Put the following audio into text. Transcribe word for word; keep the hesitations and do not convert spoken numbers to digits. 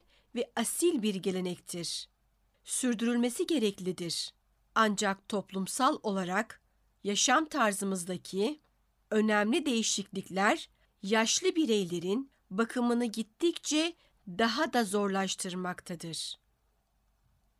ve asil bir gelenektir. Sürdürülmesi gereklidir. Ancak toplumsal olarak yaşam tarzımızdaki önemli değişiklikler yaşlı bireylerin bakımını gittikçe daha da zorlaştırmaktadır.